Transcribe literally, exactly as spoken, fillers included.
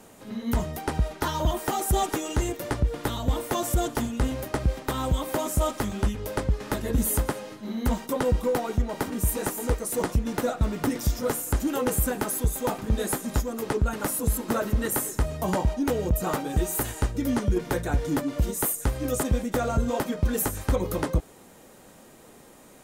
I want for suck you lip. I want for suck you lip. I want for suck you lip. Look at this. Come on, girl, you my princess. For make a suck, you need that, I'm a big stress. You know me side, I so so happiness. With you I know the line, I so so gladness. Uh-huh, you know what time it is. Give me your lip like I give you kiss. You know say baby girl, I love you, please. Come on, come on, come on.